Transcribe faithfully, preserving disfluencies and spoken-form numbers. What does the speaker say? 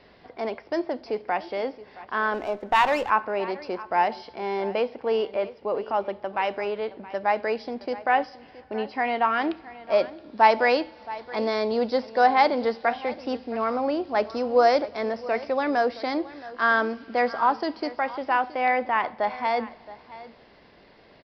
inexpensive toothbrushes. Um, it's a battery-operated toothbrush, and basically it's what we call like the vibrated, the vibration toothbrush. When you turn it on, it vibrates, and then you would just go ahead and just brush your teeth normally, like you would in the circular motion. Um, there's also toothbrushes out there that the heads